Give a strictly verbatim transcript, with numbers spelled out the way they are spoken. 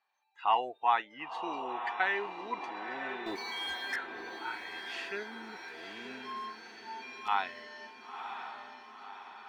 桃花一簇开无主，可爱深红爱。